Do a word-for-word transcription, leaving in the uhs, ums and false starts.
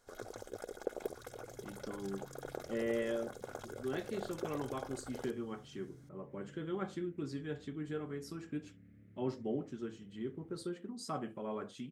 Então, é, não é questão que ela não vá conseguir escrever um artigo. Ela pode escrever um artigo, inclusive artigos geralmente são escritos aos montes hoje em dia por pessoas que não sabem falar latim